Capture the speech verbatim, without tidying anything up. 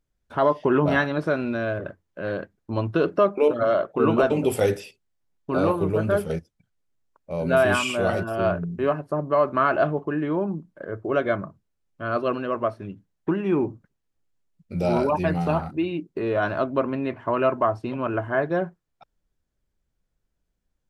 اصحابك كلهم لا، يعني مثلا آه، آه، في منطقتك كلهم آه، كلهم كلهم قدك؟ دفعتي. اه كلهم كلهم دفعتك؟ دفعتي. اه لا يا عم، مفيش واحد أنا فيهم. في واحد صاحبي بقعد معاه على القهوة كل يوم آه، في أولى جامعة، يعني أصغر مني بأربع سنين كل يوم. ده دي وواحد مع. صاحبي آه، يعني أكبر مني بحوالي أربع سنين ولا حاجة،